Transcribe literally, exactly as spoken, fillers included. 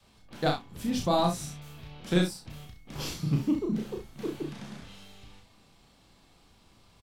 Ja, viel Spaß. Tschüss.